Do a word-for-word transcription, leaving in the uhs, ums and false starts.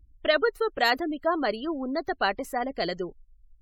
ప్రభుత్వ ప్రాథమిక మరియు ఉన్నత పాఠశాల కలదు.